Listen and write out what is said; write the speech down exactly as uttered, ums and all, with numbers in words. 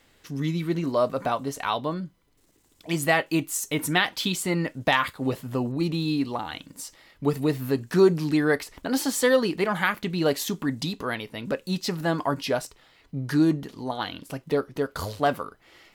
really, really love about this album is that it's it's Matt Thiessen back with the witty lines, with with the good lyrics. Not necessarily, they don't have to be like super deep or anything, but each of them are just good lines. Like they're they're clever.